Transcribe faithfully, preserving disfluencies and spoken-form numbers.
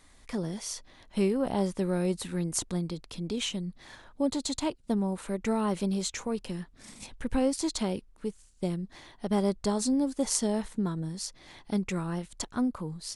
Nicholas, who, as the roads were in splendid condition, wanted to take them all for a drive in his troika, proposed to take with them about a dozen of the serf mummers and drive to Uncle's.